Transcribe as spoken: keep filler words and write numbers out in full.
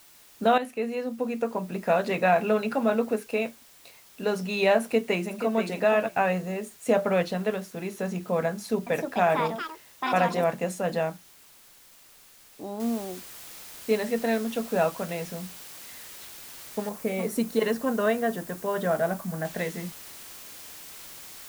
No, es que sí es un poquito complicado llegar. Lo único maluco es que los guías que te dicen cómo llegar a veces se aprovechan de los turistas y cobran Es súper súper caro caro para para llevar. llevarte hasta allá. Mm, Tienes que tener mucho cuidado con eso. Como que si quieres cuando vengas yo te puedo llevar a la Comuna trece.